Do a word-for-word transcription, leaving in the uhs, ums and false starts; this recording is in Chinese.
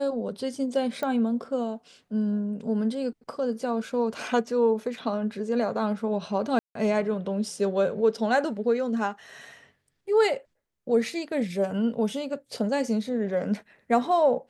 我最近在上一门课，嗯，我们这个课的教授他就非常直截了当地说，我好讨厌 A I 这种东西，我我从来都不会用它，因为我是一个人，我是一个存在形式的人，然后